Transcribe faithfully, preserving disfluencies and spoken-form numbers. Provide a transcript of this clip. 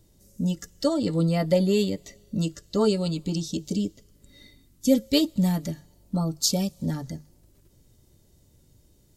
Никто его не одолеет, никто его не перехитрит. Терпеть надо, молчать надо.